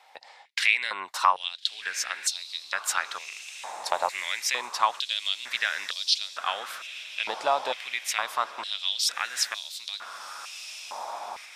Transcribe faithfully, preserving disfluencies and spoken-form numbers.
Tränen, Trauer, Todesanzeige in der Zeitung. zweitausendneunzehn tauchte der Mann wieder in Deutschland auf. Ermittler der Polizei fanden heraus, alles war offenbar